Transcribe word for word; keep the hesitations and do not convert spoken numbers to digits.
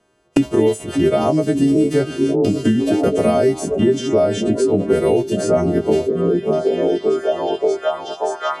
berufliche Rahmenbedingungen und bietet ein breites Dienstleistungs- und Beratungsangebot.